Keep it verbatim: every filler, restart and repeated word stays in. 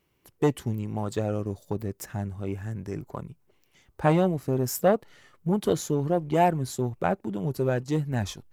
بتونی ماجرا رو خودت تنهایی هندل کنی. پیامو فرستاد، منتها سهراب گرم صحبت بود و متوجه نشد.